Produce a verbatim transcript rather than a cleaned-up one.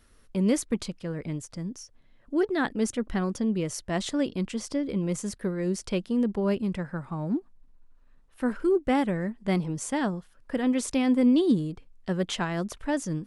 In this particular instance, would not Mister Pendleton be especially interested in Missus Carew's taking the boy into her home? For who better than himself could understand the need of a child's presence?